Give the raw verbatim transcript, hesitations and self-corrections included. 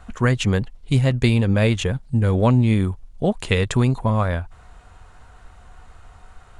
What regiment he had been a major no one knew or cared to inquire.